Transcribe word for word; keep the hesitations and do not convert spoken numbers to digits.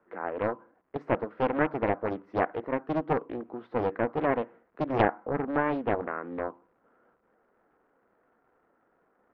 Cairo, è stato fermato dalla polizia e trattenuto in custodia cautelare che dura ormai da un anno.